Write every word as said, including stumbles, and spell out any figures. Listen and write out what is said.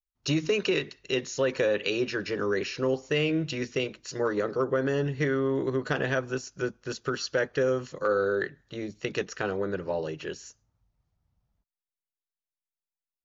Do you think it it's like an age or generational thing? Do you think it's more younger women who who kind of have this th this perspective, or do you think it's kind of women of all ages?